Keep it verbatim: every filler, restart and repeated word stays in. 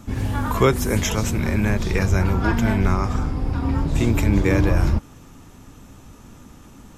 Kurz entschlossen ändert er seine Route nach Finkenwerder.